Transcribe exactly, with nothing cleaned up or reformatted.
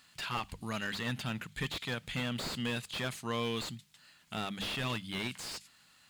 top runners: Anton Krupicka, Pam Smith, Jeff Rose, uh, Michelle Yates,